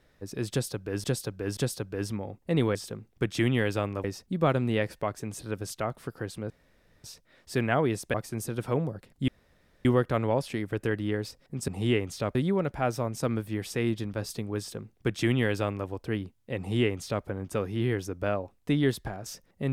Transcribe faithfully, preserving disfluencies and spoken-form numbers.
is, is just a biz, just a biz, just abysmal. Anyways, but Junior is on the You bought him the Xbox instead of a stock for Christmas. So now he has Xbox instead of homework. You You worked on Wall Street for thirty years, and so he ain't stopping. You want to pass on some of your sage investing wisdom. But Junior is on level three, and he ain't stopping until he hears the bell. The years pass, and